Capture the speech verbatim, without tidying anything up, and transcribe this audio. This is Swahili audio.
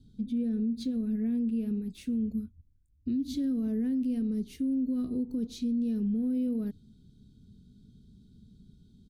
juu ya mche wa rangi ya machungwa. Mche wa rangi ya machungwa uko chini ya moyo wa